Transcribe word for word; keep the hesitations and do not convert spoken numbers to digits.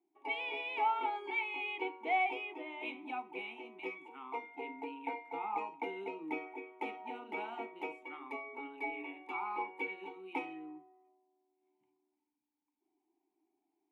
be your lady, baby. If your game is wrong, give me a call, boo. If your love is strong, I'll give it all to you.